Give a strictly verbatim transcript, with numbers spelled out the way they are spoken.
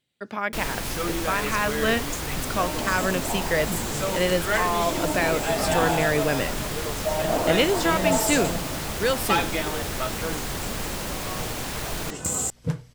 podcast by Hazlitt. It's called Cavern of Secrets, and it is all about extraordinary women. And it is dropping soon, real soon.